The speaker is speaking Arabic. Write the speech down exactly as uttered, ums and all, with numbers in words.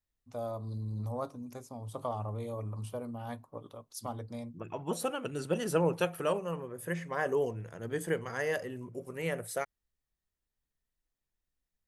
انت من هواة ان انت تسمع موسيقى عربية، ولا مش فارق معاك، ولا بتسمع الاتنين؟ بص، انا بالنسبه لي زي ما قلت لك في الاول، انا ما بيفرقش معايا لون، انا بيفرق معايا الاغنيه نفسها.